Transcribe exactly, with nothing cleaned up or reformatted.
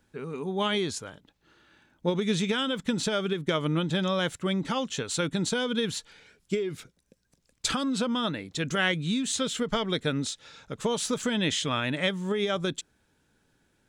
Why is that? Well, because you can't have Conservative government in a left-wing culture. So Conservatives give tons of money to drag useless Republicans across the finish line every other